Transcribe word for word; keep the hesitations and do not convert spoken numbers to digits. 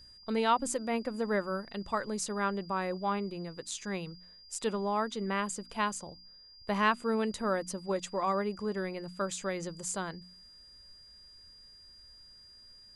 On the opposite bank of the river, and partly surrounded by a winding of its stream, stood a large and massive castle, the half-ruined turrets of which were already glittering in the first rays of the sun.